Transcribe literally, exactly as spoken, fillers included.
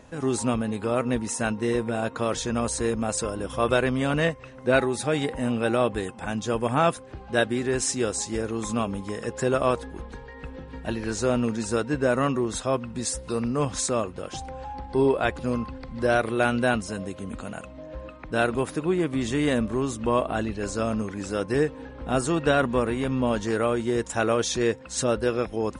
روزنامه‌نگار، نویسنده و کارشناس مسائل خاورمیانه، در روزهای انقلاب پنجاه و هفت دبیر سیاسی روزنامه اطلاعات بود. علیرضا نوری‌زاده در آن روزها بیست و نه سال داشت. او اکنون در لندن زندگی می‌کند. در گفتگوی ویژه امروز با علیرضا نوری‌زاده از او درباره ماجرای تلاش صادق قطب